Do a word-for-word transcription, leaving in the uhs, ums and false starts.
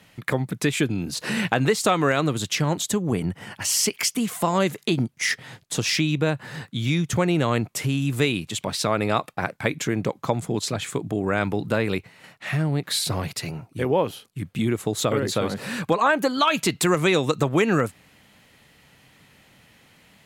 competitions. And this time around, there was a chance to win a sixty-five inch Toshiba U twenty-nine T V just by signing up at patreon.com forward slash football ramble daily. How exciting. You, it was. You beautiful so-and-sos. Well, I'm delighted to reveal that the winner of